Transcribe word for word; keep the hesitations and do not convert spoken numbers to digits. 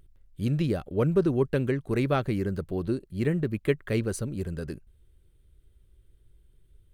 India ஒன்பது ஓட்டங்கள் குறைவாக இருந்தபோது இரண்டு விக்கெட் கைவசம் இருந்தது.